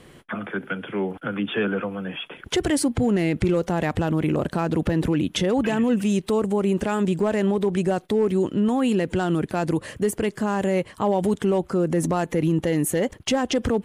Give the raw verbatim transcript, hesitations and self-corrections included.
cred, pentru liceele românești. Ce presupune pilotarea planurilor cadru pentru liceu? De anul viitor vor intra în vigoare în mod obligatoriu noile planuri cadru despre care au avut loc dezbateri intense. Ceea ce propun